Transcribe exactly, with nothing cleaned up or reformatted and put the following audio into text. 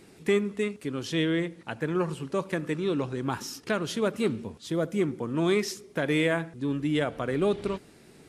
Intente que nos lleve a tener los resultados que han tenido los demás. Claro, lleva tiempo, lleva tiempo, no es tarea de un día para el otro.